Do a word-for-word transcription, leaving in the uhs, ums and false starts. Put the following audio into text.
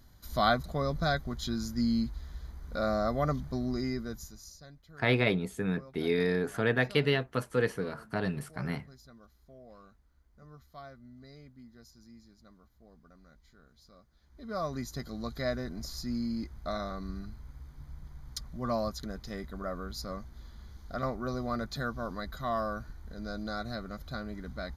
five coil pack, which is the Uh, I want to believe it's the center. 海外に住むっていう、それだけでやっぱストレスがかかるんですかね。Number five may be just as easy as number four, but I'm not sure. So maybe I'll at least take a look at it and see um, what all it's going to take or whatever. So I don't really want to tear apart my car and then not have enough time to get it back